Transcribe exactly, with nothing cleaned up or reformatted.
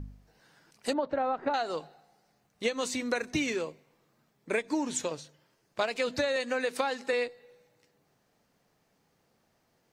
Hemos trabajado y hemos invertido recursos para que a ustedes no les falte